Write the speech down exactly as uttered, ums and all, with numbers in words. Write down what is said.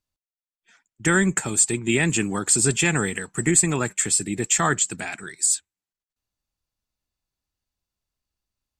During coasting, the engine works as a generator, producing electricity to charge the batteries.